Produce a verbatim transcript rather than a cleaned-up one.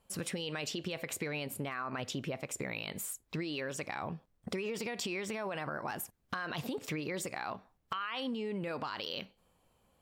between my T P F experience now and my T P F experience three years ago. Three years ago, two years ago, whenever it was. Um, I think three years ago. I knew nobody